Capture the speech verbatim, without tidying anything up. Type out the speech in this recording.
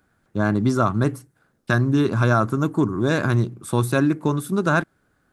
Yani bir zahmet kendi hayatını kur ve hani sosyallik konusunda da her